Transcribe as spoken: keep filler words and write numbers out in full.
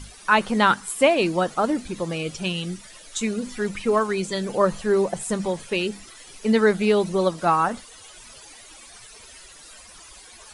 I cannot say what other people may attain to through pure reason or through a simple faith in the revealed will of God.